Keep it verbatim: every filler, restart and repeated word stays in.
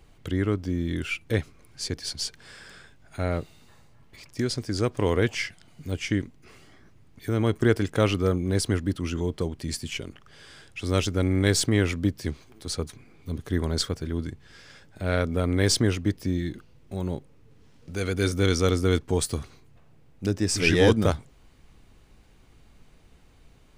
prirodi... E, sjetio sam se. A, htio sam ti zapravo reći, znači, jedan moj prijatelj kaže da ne smiješ biti u životu autističan. Što znači da ne smiješ biti, to sad da me krivo ne shvate ljudi, da ne smiješ biti ono devedeset devet zarez devet posto da ti je sve života jedno.